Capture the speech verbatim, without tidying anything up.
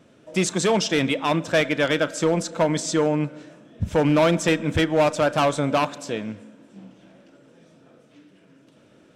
Zur Diskussion stehen die Anträge der Redaktionskommission vom neunzehnten Februar zweitausendachtzehn.